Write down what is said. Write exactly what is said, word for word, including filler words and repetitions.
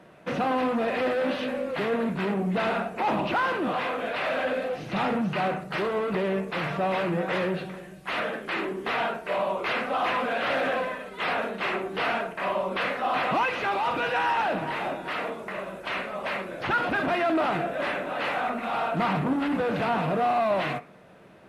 سام عشق دل گوید محکم سر زد گل انسان عشق های جواب بده سمت پیامبر محبوب زهرا